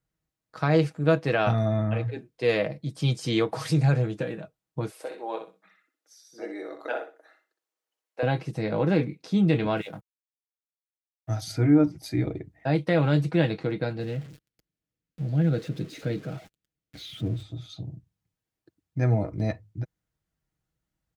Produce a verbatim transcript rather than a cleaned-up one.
回復がてら、あれ食っあて、一日横になるみたいな。もう最後、あ、すげえわかる。だらけて、俺ら近所にもあるやん。あ、それは強いよね。大体同じくらいの距離感でね。お前のがちょっと近いか。そうそうそう。でもね、